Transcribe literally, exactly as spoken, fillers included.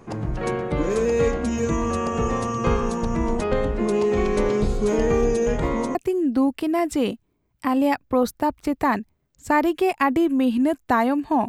ᱛᱤᱧ ᱫᱩᱠ ᱮᱱᱟ ᱡᱮ ᱟᱞᱮᱭᱟᱜ ᱯᱨᱚᱥᱛᱟᱵ ᱪᱮᱛᱟᱱ ᱥᱟᱹᱨᱤᱜᱮ ᱟᱹᱰᱤ ᱢᱤᱱᱦᱟᱹᱛ ᱛᱟᱭᱚᱢ ᱦᱚᱸ